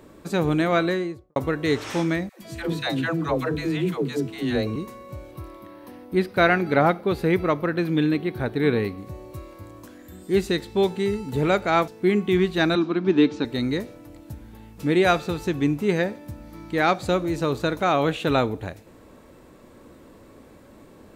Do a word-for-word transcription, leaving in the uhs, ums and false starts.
से होने वाले इस प्रॉपर्टी एक्सपो में सिर्फ सैंक्शन प्रॉपर्टीज ही शोकेस की जाएंगी। इस कारण ग्राहक को सही प्रॉपर्टीज मिलने की खातिरी रहेगी। इस एक्सपो की झलक आप पिन टीवी चैनल पर भी देख सकेंगे। मेरी आप सबसे विनती है कि आप सब इस अवसर का अवश्य लाभ उठाएं।